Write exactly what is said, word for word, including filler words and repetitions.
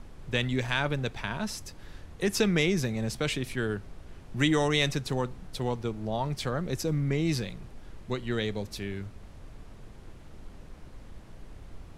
than you have in the past, it's amazing. And especially if you're reoriented toward toward the long term, it's amazing what you're able to